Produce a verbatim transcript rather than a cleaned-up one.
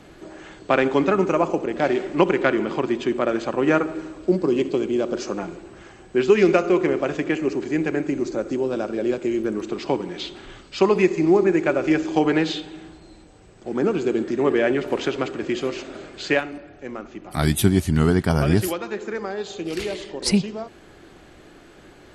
para encontrar un trabajo precario, no precario, mejor dicho, y para desarrollar un proyecto de vida personal. Les doy un dato que me parece que es lo suficientemente ilustrativo de la realidad que viven nuestros jóvenes. Solo diecinueve de cada diez jóvenes, o menores de veintinueve años, por ser más precisos, se han emancipado. ¿Ha dicho diecinueve de cada diez? La desigualdad extrema es, señorías, corrosiva. Sí.